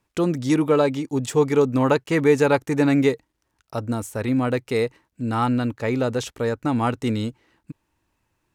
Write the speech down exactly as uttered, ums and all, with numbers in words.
ಅಷ್ಟೊಂದ್ ಗೀರುಗಳಾಗಿ ಉಜ್ಜ್ಹೋಗಿರೋದ್ ನೋಡಕ್ಕೇ ಬೇಜಾರಾಗ್ತಿದೆ ನಂಗೆ. ಅದ್ನ ಸರಿ ಮಾಡಕ್ಕೆ ನಾನ್ ನನ್ ಕೈಲಾದಷ್ಟ್ ಪ್ರಯತ್ನ ಮಾಡ್ತೀನಿ.